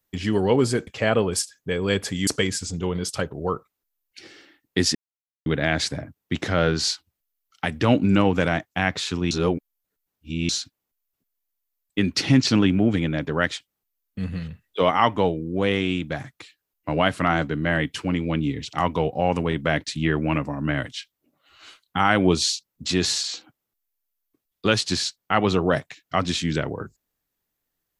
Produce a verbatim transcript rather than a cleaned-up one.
you, or what was it, the catalyst that led to you Spaces and doing this type of work? Is you would ask that because I don't know that I actually so he's intentionally moving in that direction. Mm-hmm. So I'll go way back. My wife and I have been married twenty-one years. I'll go all the way back to year one of our marriage. I was just, let's just, I was a wreck. I'll just use that word.